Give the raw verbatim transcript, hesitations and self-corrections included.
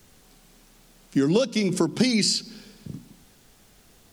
If you're looking for peace,